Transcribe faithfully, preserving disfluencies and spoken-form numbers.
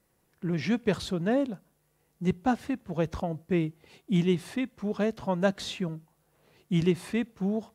Le jeu personnel n'est pas fait pour être en paix, il est fait pour être en action. Il est fait pour